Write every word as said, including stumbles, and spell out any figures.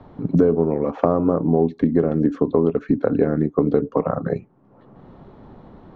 Devono la fama molti grandi fotografi italiani contemporanei.